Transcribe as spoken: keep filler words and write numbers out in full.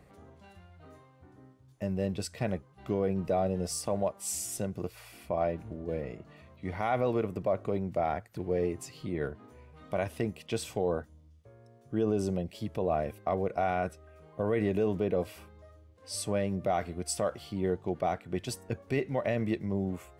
and then just kind of going down in a somewhat simplified way. You have a little bit of the butt going back the way it's here, but I think just for realism and keep alive, I would add already a little bit of swaying back. You could start here, go back a bit, just a bit more ambient move